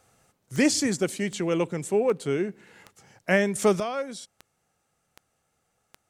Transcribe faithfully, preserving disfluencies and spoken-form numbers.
This is the future we're looking forward to. And for those